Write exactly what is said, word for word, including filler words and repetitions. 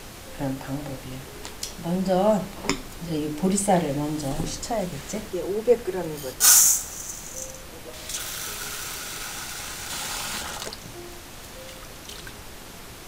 그런 방법이에요. 먼저 이제 이 보리쌀을 먼저 씻어야겠지? 이게 오백 그램이거든.